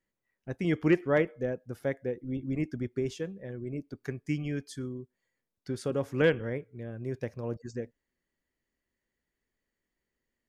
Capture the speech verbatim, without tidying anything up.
I think you put it right, that the fact that we, we need to be patient and we need to continue to to sort of learn, right? Uh, new technologies that